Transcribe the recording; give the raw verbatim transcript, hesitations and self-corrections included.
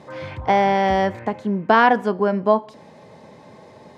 w takim bardzo głębokim